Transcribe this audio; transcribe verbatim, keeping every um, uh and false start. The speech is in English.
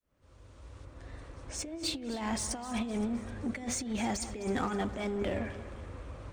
Since you last saw him, Gussie has been on a bender.